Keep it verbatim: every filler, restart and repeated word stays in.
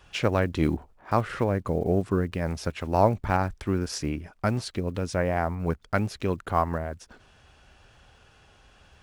shall I do? How shall I go over again such a long path through the sea, unskilled as I am with unskilled comrades?